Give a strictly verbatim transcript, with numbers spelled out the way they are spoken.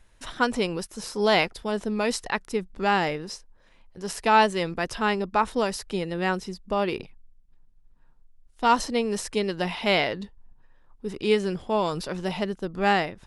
Hunting was to select one of the most active braves and disguise him by tying a buffalo skin around his body, fastening the skin of the head with ears and horns over the head of the brave.